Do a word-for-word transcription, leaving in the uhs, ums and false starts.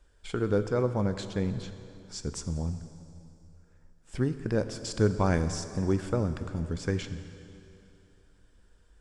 Sure, the telephone exchange, said someone. Three cadets stood by us, and we fell into conversation.